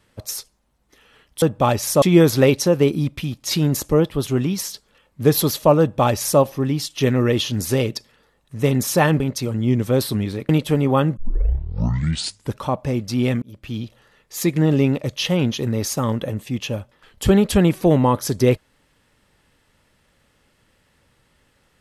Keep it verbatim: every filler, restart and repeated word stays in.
Followed by Self. Two years later, their E P Teen Spirit was released. This was followed by self-released Generation Z, then Sandwinty on Universal Music. twenty twenty-one released the Carpe Diem E P, signaling a change in their sound and future. twenty twenty-four marks a decade